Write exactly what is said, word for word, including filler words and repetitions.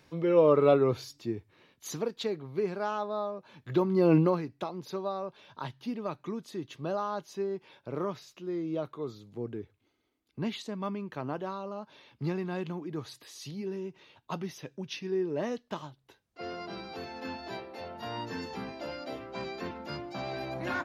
Bylo radosti. Cvrček vyhrával, kdo měl nohy tancoval a ti dva kluci čmeláci rostli jako z vody. Než se maminka nadála, měli najednou i dost síly, aby se učili létat.